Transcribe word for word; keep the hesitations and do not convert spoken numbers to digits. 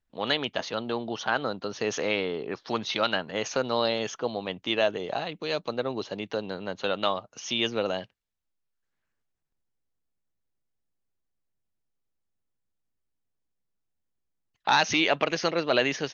una imitación de un gusano, entonces eh, funcionan. Eso no es como mentira de, ay, voy a poner un gusanito en un anzuelo. No, sí es verdad. Ah, sí, aparte son resbaladizos.